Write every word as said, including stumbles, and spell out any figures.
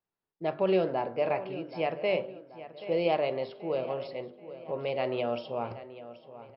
Napoleondar gerrak iritsi arte, suediarren esku egon zen Pomerania osoa.